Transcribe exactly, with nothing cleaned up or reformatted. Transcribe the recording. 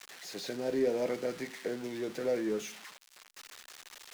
zezenari adarretatik heldu diotela diozu.